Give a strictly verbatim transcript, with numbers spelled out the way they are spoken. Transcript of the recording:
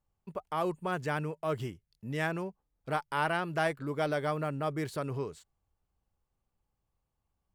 Jump आउटमा जानुअघि न्यानो र आरामदायक लुगा लगाउन नबिर्सनुहोस्।